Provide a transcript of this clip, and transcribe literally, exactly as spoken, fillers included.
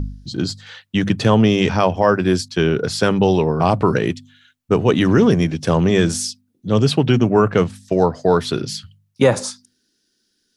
is you could tell me how hard it is to assemble or operate, but what you really need to tell me is, no, this will do the work of four horses. Yes.